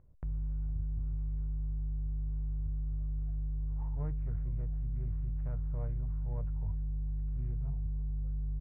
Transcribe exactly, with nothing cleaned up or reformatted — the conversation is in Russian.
Хочешь, я тебе сейчас свою фотку скину?